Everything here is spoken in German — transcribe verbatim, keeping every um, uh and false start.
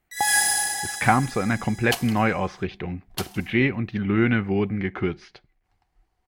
Es kam zu einer kompletten Neuausrichtung, das Budget und die Löhne wurden gekürzt.